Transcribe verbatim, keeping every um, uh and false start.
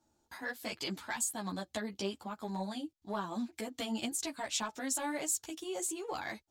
Perfect impress them on the third date guacamole? Well, good thing Instacart shoppers are as picky as you are.